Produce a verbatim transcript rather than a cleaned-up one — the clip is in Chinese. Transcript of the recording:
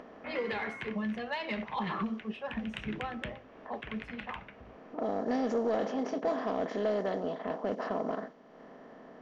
有点喜欢在外面跑，不是很习惯在跑步机上。呃，那如果天气不好之类的，你还会跑吗？